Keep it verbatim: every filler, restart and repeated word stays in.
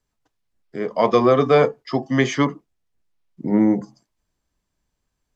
E, adaları da çok meşhur. Hmm,